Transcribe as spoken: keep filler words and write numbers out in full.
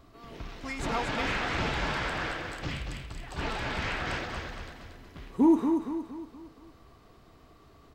Please help me. Hoo hoo hoo hoo.